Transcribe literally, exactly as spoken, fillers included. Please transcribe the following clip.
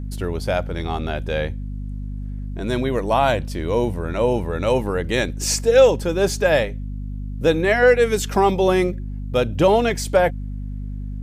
was happening on that day. And then we were lied to over and over and over again. Still to this day, the narrative is crumbling, but don't expect